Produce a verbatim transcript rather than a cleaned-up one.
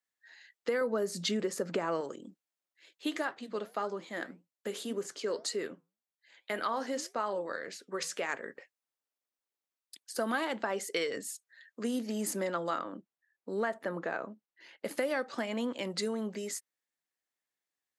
There was Judas of Galilee. He got people to follow him, but he was killed too. And all his followers were scattered. So my advice is, leave these men alone. Let them go. If they are planning and doing these